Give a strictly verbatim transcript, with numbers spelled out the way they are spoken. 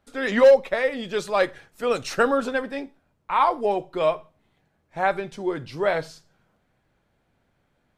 You okay? You just like feeling tremors and everything? I woke up having to address